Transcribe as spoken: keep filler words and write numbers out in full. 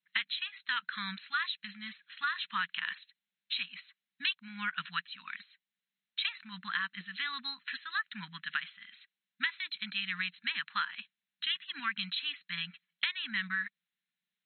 at chase.com slash business slash podcast. Chase. Make more of what's yours. Chase mobile app is available for select mobile devices. Message and data rates may apply. J P Morgan Chase Bank, N A member,